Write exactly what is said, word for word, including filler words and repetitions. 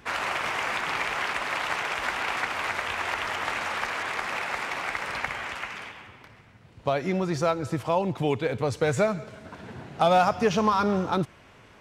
Bei ihm muss ich sagen, ist die Frauenquote etwas besser. Aber habt ihr schon mal an, an